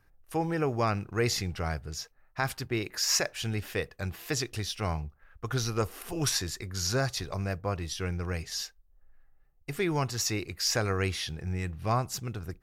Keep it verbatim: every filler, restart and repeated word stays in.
Formula One racing drivers have to be exceptionally fit and physically strong because of the forces exerted on their bodies during the race. If we want to see acceleration in the advancement of the